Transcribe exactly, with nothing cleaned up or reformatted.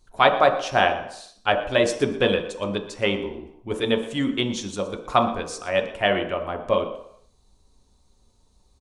Quite by chance, I placed a billet on the table within a few inches of the compass I had carried on my boat.